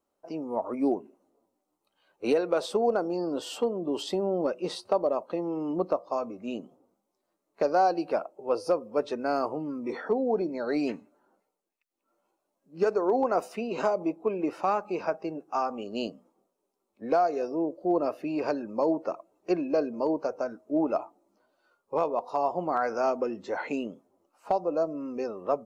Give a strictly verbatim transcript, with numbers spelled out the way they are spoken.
وعيون يلبسون من سندس واستبرق متقابلين كذلك وزوجناهم بحور عين يدعون فيها بكل فاكهة آمنين لا يذوقون فيها الموت إلا الموتة الأولى ووقاهم عذاب الجحيم فضلا من رب